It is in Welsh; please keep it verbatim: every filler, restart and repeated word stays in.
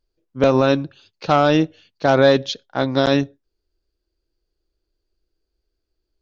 felen, cae, garej, angau.